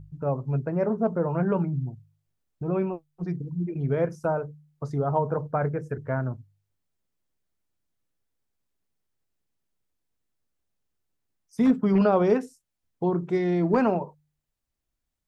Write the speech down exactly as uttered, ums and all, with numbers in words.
Claro, montaña rusa, pero no es lo mismo. No es lo mismo si tú vas a Universal o si vas a otros parques cercanos. Sí, fui una vez porque, bueno,